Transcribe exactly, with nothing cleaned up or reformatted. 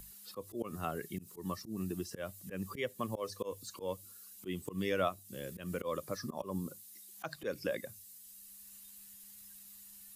ska få den här informationen, det vill säga att den chef man har ska, ska då informera eh, den berörda personal om aktuellt läge.